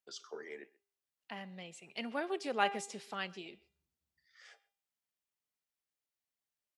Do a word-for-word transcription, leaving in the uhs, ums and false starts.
was created. Amazing. And where would you like us to find you?